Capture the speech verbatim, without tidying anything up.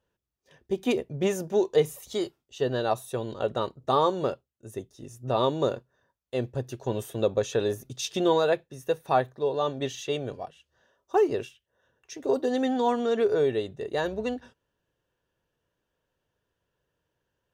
Peki biz bu eski jenerasyonlardan daha mı zekiyiz? Daha mı empati konusunda başarılıyız? İçkin olarak bizde farklı olan bir şey mi var? Hayır. Çünkü o dönemin normları öyleydi. Yani bugün